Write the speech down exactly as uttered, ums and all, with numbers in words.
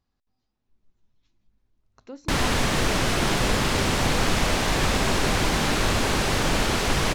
кто снимался